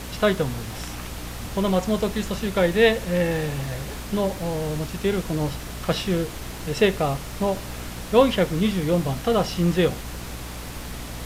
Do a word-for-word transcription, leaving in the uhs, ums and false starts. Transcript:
したいと思います。この松本キリスト集会で、えー、の用いているこの歌集聖歌のよんひゃくにじゅうよんばん「ただ信ぜよ」